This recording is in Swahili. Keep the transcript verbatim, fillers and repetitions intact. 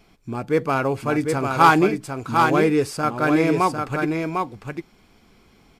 mapepa arofalitsa nkhani mawaire sakanema kuphati